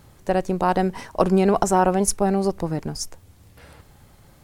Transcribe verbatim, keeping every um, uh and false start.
teda tím pádem odměnu a zároveň spojenou zodpovědnost.